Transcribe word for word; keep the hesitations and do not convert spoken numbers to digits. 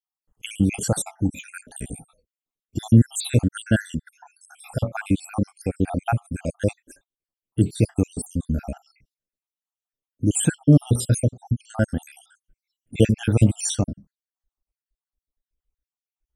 qui est face à nous. La nuance est pleine, par exemple, la marque de la tête et qui a le signal. Le second est sa façon de faire, et elle devient du son.